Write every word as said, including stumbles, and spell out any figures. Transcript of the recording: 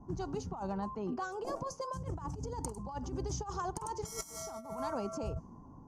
চব্বিশ পরগনাতেই। গাঙ্গেয় পশ্চিমবঙ্গের বাকি জেলাতেও বজ্রবিদ্যুৎ সহ হালকা মাঝারি বৃষ্টির সম্ভাবনা রয়েছে।